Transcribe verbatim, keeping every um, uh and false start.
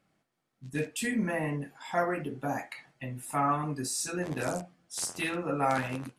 The two men hurried back and found the cylinder still lying